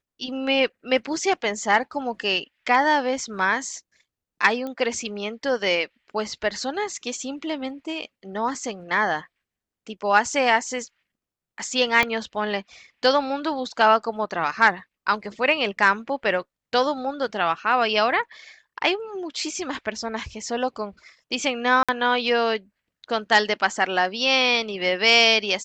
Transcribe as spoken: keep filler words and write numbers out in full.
Y me, me puse a pensar como que cada vez más hay un crecimiento de, pues, personas que simplemente no hacen nada. Tipo, hace, hace cien años, ponle, todo mundo buscaba cómo trabajar, aunque fuera en el campo, pero todo mundo trabajaba y ahora hay muchísimas personas que solo con, dicen, no, no, yo con tal de pasarla bien y beber y